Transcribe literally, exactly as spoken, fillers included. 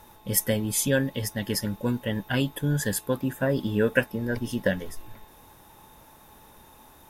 Esta edición es la que se encuentra en iTunes, Spotify y otras tiendas digitales.